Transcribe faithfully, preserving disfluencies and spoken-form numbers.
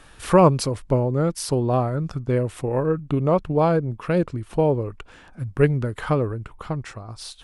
Fronts of bonnets so lined, therefore, do not widen greatly forward and bring their color into contrast.